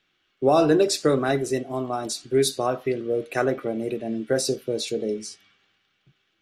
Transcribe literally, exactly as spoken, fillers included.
While Linux Pro Magazine Online's Bruce Byfield wrote Calligra needed an impressive first release.